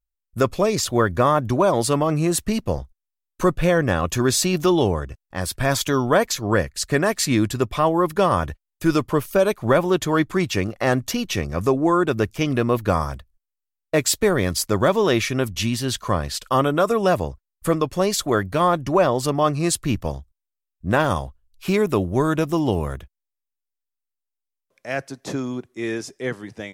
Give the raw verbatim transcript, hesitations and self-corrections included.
the place where God dwells among His people. Prepare now to receive the Lord as Pastor Rex Ricks connects you to the power of God through the prophetic revelatory preaching and teaching of the Word of the Kingdom of God. Experience the revelation of Jesus Christ on another level from the place where God dwells among His people. Now, hear the Word of the Lord. Attitude is everything.